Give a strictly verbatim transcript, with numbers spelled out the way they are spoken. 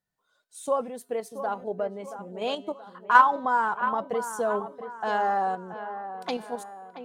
sobre os preços da arroba nesse momento. Há uma, uma pressão uh, em função